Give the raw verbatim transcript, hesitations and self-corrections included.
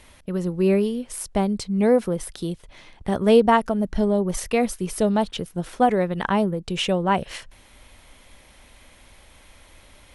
It was a weary, spent, nerveless Keith that lay back on the pillow with scarcely so much as the flutter of an eyelid to show life.